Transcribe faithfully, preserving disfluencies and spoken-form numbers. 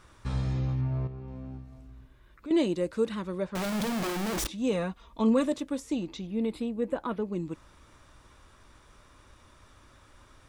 Grenada could have a referendum by next year on whether to proceed to unity with the other Windward.